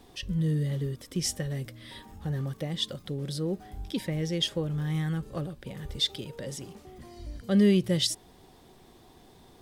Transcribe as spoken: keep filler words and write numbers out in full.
és nő előtt tiszteleg, hanem a test, a torzó kifejezés formájának alapját is képezi. A női test